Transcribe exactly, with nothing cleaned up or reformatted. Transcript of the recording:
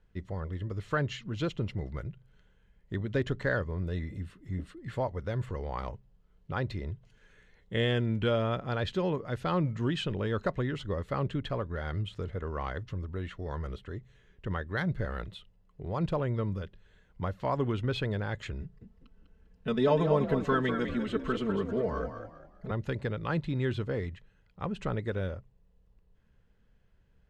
the Foreign Legion, but the French resistance movement, he, they took care of him. They, he, he, he fought with them for a while, nineteen. And uh, and I still, I found recently, or a couple of years ago, I found two telegrams that had arrived from the British War Ministry to my grandparents, one telling them that my father was missing in action, and the other one confirming that he was a prisoner of war. And I'm thinking, at nineteen years of age, I was trying to get a